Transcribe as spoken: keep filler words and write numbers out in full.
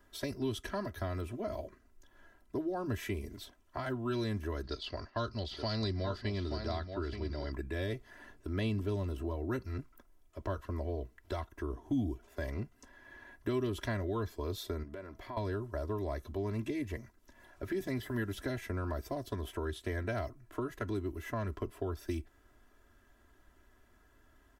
Saint Louis Comic-Con as well. The War Machines. I really enjoyed this one. Hartnell's finally morphing into the Doctor as we know him today. The main villain is well written, apart from the whole Doctor Who thing. Dodo's kind of worthless, and Ben and Polly are rather likable and engaging. A few things from your discussion or my thoughts on the story stand out. First, I believe it was Sean who put forth the